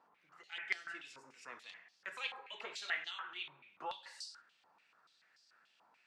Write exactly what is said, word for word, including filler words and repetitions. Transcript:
I guarantee this isn't the same thing. It's like, okay, should I not read books